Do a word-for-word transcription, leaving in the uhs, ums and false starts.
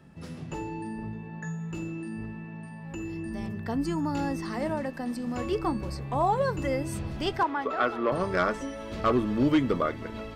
Then consumers, higher order consumer, decomposer. All of this, they come under... As long as I was moving the magnet.